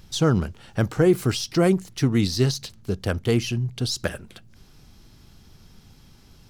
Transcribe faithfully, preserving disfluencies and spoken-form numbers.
discernment, and pray for strength to resist the temptation to spend.